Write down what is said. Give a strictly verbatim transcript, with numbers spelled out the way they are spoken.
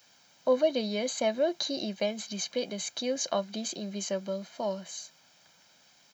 Over the years, several key events displayed the skills of this invisible force.